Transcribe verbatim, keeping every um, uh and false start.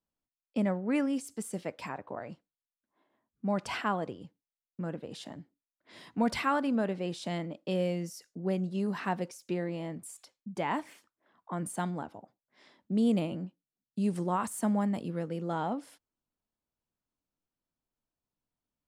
in a really specific category: mortality motivation. Mortality motivation is when you have experienced death on some level, meaning you've lost someone that you really love,